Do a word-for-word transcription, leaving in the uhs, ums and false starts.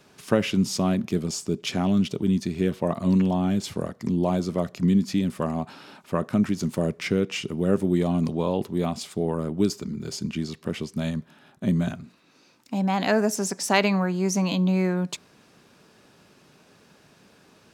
fresh insight, give us the challenge that we need to hear for our own lives, for our lives of our community, and for our for our countries and for our church, wherever we are in the world. We ask for uh, wisdom in this, in Jesus' precious name. Amen. Amen. Oh, this is exciting. We're using a new